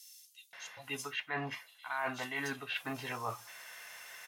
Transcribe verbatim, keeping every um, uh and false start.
the Bushmans and the Little Bushmans River.